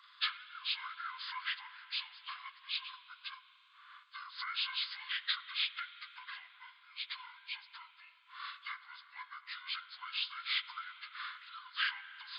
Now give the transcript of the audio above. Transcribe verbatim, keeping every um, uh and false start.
Julia's idea flashed on himself and Missus Remington. Their faces flushed to distinct but harmonious tones of purple, and with one accusing voice they screamed, "You've shot the